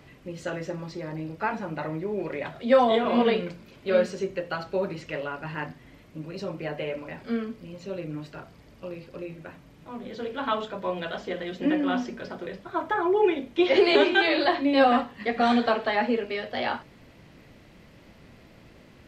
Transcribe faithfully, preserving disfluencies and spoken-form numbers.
missä oli semmosia niinku kansantarun juuria. Joo, Joo. oli. Joissa mm. sitten taas pohdiskellaan vähän niinku isompia teemoja. Mm. Niin se oli minusta oli, oli hyvä. Oli, ja se oli kyllä hauska pongata sieltä just niitä mm. klassikkosatuja. Aha, tää on lumikki! Niin, kyllä. Joo. Ja kaunotarta ja hirviötä ja